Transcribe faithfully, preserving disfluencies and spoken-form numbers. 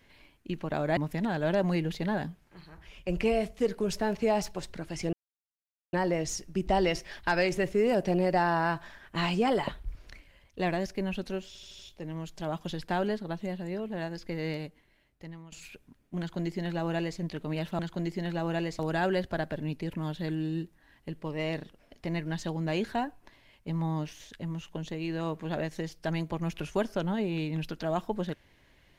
y por ahora emocionada, la verdad, muy ilusionada. Ajá. ¿En qué circunstancias pues, profesionales, vitales, habéis decidido tener a, a Ayala? La verdad es que nosotros tenemos trabajos estables, gracias a Dios. La verdad es que tenemos unas condiciones laborales, entre comillas, unas condiciones laborales favorables para permitirnos el, el poder tener una segunda hija. Hemos, hemos conseguido, pues a veces también por nuestro esfuerzo, ¿no? y nuestro trabajo, pues